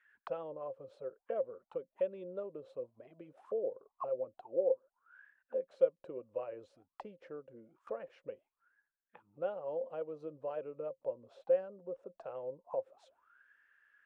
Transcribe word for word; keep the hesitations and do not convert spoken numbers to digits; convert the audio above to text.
town officer ever took any notice of me before I went to war, except to advise the teacher to thrash me. And now I was invited up on the stand with the town officer.